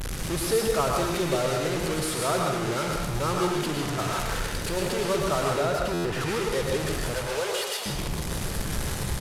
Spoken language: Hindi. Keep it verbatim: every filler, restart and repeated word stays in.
उससे कातिल के बारे में कोई सुराग मिलना नामुमकिन था, क्योंकि वह कालिदास की मशहूर एपिक